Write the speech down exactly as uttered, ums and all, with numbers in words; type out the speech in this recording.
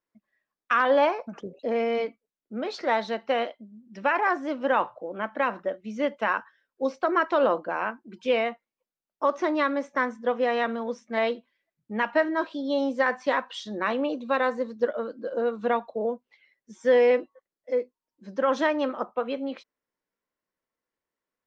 Ale y, myślę, że te dwa razy w roku naprawdę wizyta u stomatologa, gdzie oceniamy stan zdrowia jamy ustnej, na pewno higienizacja przynajmniej dwa razy w, w roku z y, wdrożeniem odpowiednich